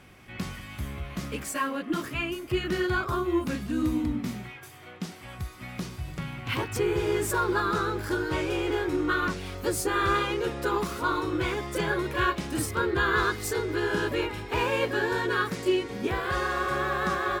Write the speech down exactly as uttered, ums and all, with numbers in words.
Ik zou het nog één keer willen overdoen. Het is al lang geleden, maar we zijn er toch al met elkaar. Dus vandaag zijn we weer even actief, ja.